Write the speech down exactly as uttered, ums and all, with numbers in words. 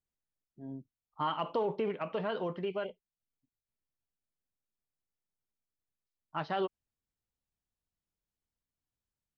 हम्म, हाँ अब तो ओटीटी, अब तो शायद ओटीटी पर। हाँ शायद।